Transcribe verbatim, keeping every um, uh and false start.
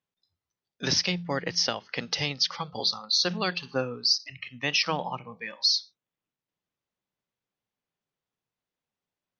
The skateboard itself contains crumple zones similar to those in conventional automobiles.